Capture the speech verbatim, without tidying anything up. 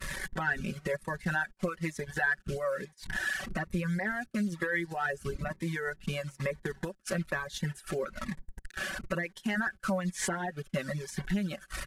by me, therefore cannot quote his exact words, that the Americans very wisely let the Europeans make their books and fashions for them. But I cannot coincide with him in this opinion.